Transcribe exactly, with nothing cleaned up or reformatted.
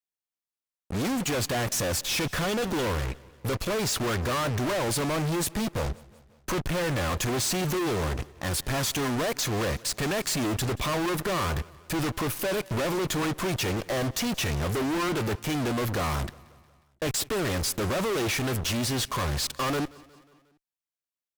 You've just accessed Shekinah Glory, the place where God dwells among His people. Prepare now to receive the Lord as Pastor Rex Ricks connects you to the power of God through the prophetic revelatory preaching and teaching of the Word of the Kingdom of God. Experience the revelation of Jesus Christ on an